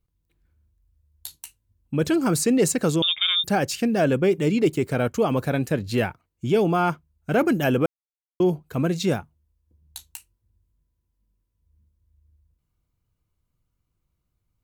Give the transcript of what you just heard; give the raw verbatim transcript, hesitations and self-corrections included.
Mutum hamsin ne suka zo ta a cikin ɗalibai ɗari da ke karatu a makarantar jiya. Yau ma rabin ɗalibai zo kamar jiya.